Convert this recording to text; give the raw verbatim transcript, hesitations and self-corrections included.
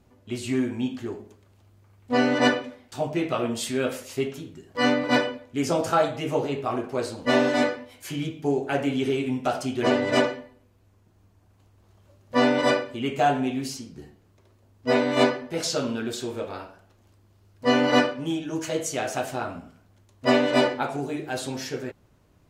les yeux mi-clos, trempés par une sueur fétide, les entrailles dévorées par le poison, Filippo a déliré une partie de la nuit. Il est calme et lucide. Personne ne le sauvera. Ni Lucrezia, sa femme, accourue à son chevet.